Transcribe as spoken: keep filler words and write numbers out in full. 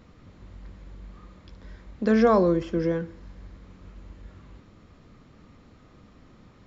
да жалуюсь уже